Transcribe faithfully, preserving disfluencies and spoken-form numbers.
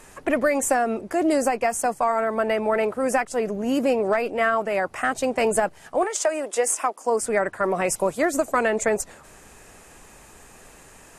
To bring some good news, I guess, so far on our Monday morning. Crews actually leaving right now. They are patching things up. I want to show you just how close we are to Carmel High School. Here's the front entrance.